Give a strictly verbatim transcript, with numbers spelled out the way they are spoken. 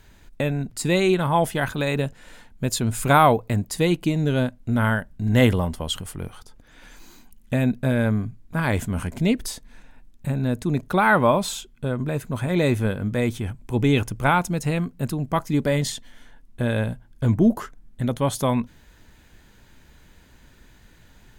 En tweeënhalf jaar geleden met zijn vrouw en twee kinderen naar Nederland was gevlucht. En um, nou, hij heeft me geknipt. En uh, toen ik klaar was, uh, bleef ik nog heel even een beetje proberen te praten met hem. En toen pakte hij opeens uh, een boek. En dat was dan